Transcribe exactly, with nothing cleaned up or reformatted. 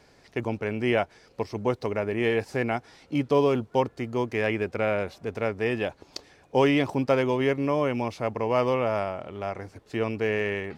que comprendía, por supuesto, gradería y escena, y todo el pórtico que hay detrás, detrás de ella. Hoy en Junta de Gobierno hemos aprobado la, la recepción de,